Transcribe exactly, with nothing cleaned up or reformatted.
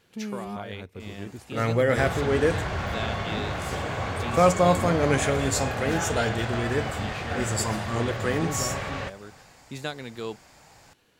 try and, I'm very happy with it. First off, I'm gonna show you some prints that I did with it. These are some early prints. He's not gonna go